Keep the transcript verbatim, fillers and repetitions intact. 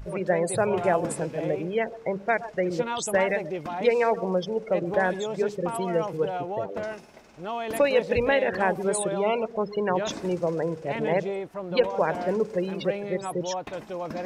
devido em São Miguel e Santa Maria, em parte da Ilha Terceira e em algumas localidades de outras ilhas do arquipélago. Foi a primeira rádio açoriana com sinal disponível na internet e a quarta no país a poder ser escutada.